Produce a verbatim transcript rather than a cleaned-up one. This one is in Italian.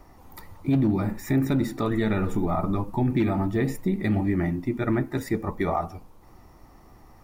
I due, senza distogliere lo sguardo, compivano gesti e movimenti per mettersi a proprio agio.